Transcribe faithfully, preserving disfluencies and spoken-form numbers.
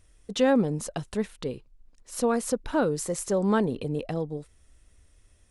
The Germans are thrifty, so I suppose there's still money in the Elbe.